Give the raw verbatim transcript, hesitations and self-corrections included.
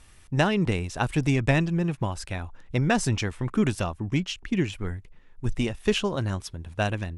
Nine days after the abandonment of Moscow, a messenger from Kutuzov reached Petersburg with the official announcement of that event.